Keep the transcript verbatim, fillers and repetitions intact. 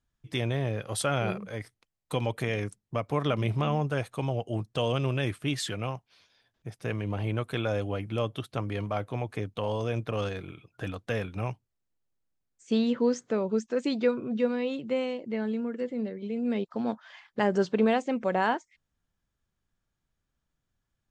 Tiene, o sea, Mm. es como que va por la misma onda, es como un, todo en un edificio, ¿no? Este, me imagino que la de White Lotus también va como que todo dentro del, del hotel, ¿no? Sí, justo, justo sí, yo, yo me vi de, de Only Murders in the Building, me vi como las dos primeras temporadas